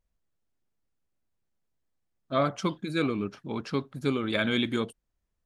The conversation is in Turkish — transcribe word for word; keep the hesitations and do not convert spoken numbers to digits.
Aa, çok güzel olur. O çok güzel olur. Yani öyle bir opsiyon.